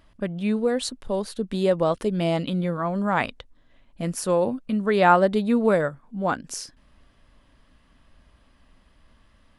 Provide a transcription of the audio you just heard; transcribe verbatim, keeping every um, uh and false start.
but you were supposed to be a wealthy man in your own right, and so, in reality, you were, once.